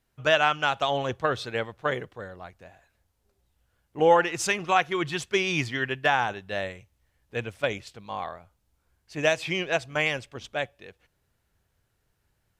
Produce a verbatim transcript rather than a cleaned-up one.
I bet I'm not the only person that ever prayed a prayer like that. Lord, it seems like it would just be easier to die today than to face tomorrow. See, that's human, that's man's perspective.